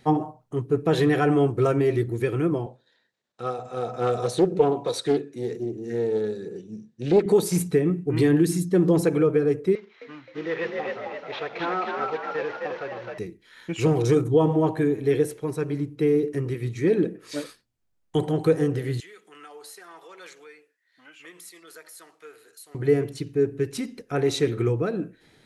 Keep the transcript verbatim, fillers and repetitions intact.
on ne peut pas généralement blâmer les gouvernements à, à- à- à ce point parce que euh, l'écosystème ou bien le système dans sa globalité, il est responsable et chacun avec ses responsabilités. C'est sûr. Genre, je vois moi que les responsabilités individuelles, Ouais. en tant qu'individu, on a aussi un rôle à jouer. Bien sûr. Même si nos actions peuvent sembler un petit peu petites à l'échelle globale,